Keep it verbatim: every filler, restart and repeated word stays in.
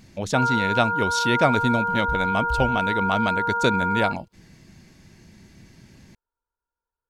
我相信也让有斜杠的听众朋友可能满充满了一个满满的一个正能量哦。